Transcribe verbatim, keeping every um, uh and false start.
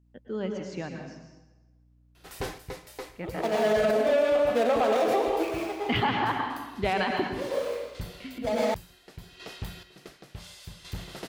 tus decisiones. ¿Qué tal? ¿Ya lo manejo? Ya, gracias.